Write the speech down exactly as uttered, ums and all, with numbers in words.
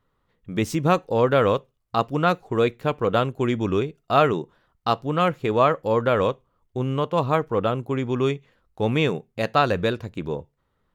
বেছিভাগ অৰ্ডাৰত, আপোনাক সুৰক্ষা প্ৰদান কৰিবলৈ আৰু আপোনাৰ সেৱাৰ অৰ্ডাৰত উন্নত হাৰ প্ৰদান কৰিবলৈ কমেও এটা লেবেল থাকিব।